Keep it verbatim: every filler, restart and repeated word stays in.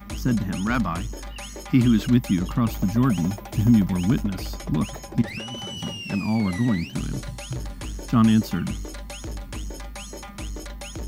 said to him, "Rabbi, he who is with you across the Jordan, to whom you bore witness, look, he is baptizing, and all are going to him." John answered,